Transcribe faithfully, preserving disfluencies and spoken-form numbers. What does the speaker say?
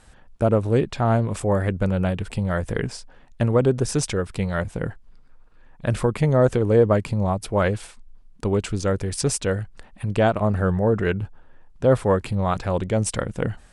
that of late time afore had been a knight of King Arthur's, and wedded the sister of King Arthur. And for King Arthur lay by King Lot's wife, the which was Arthur's sister, and gat on her Mordred, therefore King Lot held against Arthur.